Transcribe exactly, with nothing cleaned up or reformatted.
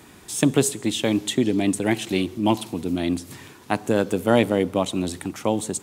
simplistically shown two domains. There are actually multiple domains. At the, the very, very bottom, there's a control system.